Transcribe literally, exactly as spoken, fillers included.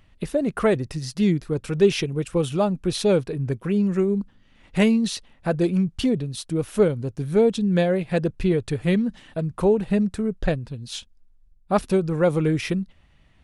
If any credit is due to a tradition which was long preserved in the Green Room, Haynes had the impudence to affirm that the Virgin Mary had appeared to him and called him to repentance. After the Revolution,